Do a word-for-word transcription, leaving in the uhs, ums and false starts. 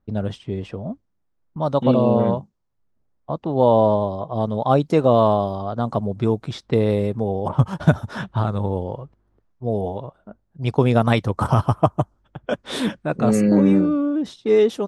になるシチュエーション。まあだから、うんうん。あとは、あの、相手がなんかもう病気して、もうあの、もう見込みがないとかなんうかそういん。うシチュエーショ